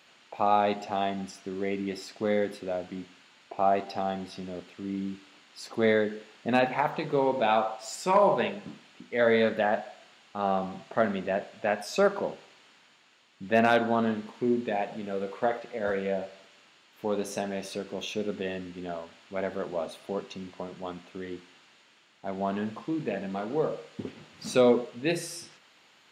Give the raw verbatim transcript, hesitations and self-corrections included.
pi times the radius squared, so that would be pi times, you know, three squared. And I'd have to go about solving the area of that, um, pardon me, that, that circle. Then I'd want to include that, you know, the correct area for the semicircle should have been, you know, whatever it was, fourteen point one three. I want to include that in my work. So this